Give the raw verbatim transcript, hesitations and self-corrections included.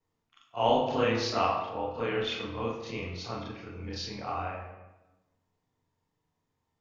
All play stopped while players from both teams hunted for the missing eye.